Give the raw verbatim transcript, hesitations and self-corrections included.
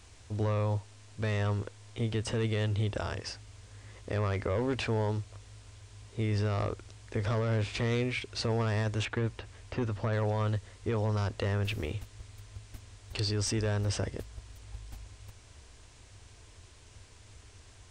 blow, bam, he gets hit again, he dies. And when I go over to him, he's uh the color has changed, so when I add the script to the player one, it will not damage me, because you'll see that in a second.